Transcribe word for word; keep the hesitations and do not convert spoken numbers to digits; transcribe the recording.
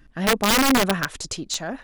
I hope I may never have to teach her.